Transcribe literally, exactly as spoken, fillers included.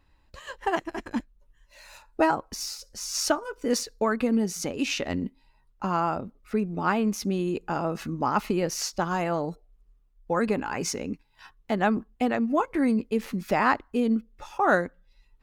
Well, s- some of this organization uh, reminds me of mafia-style organizing, and I'm and I'm wondering if that, in part,